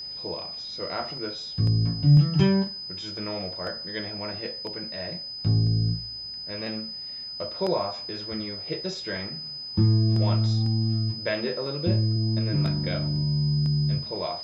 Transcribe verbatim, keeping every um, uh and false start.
pull-offs. So after this, which is the normal part, you're going to want to hit open A. And then a pull-off is when you hit the string once, bend it a little bit, and then let go, and pull off.